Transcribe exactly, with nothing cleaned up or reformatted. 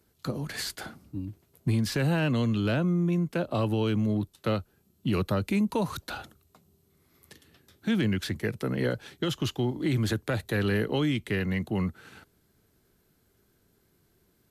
rakkaudesta. Hmm. Niin sehän on lämmintä avoimuutta jotakin kohtaan. Hyvin yksinkertainen. Ja joskus kun ihmiset pähkäilee oikein niin kuin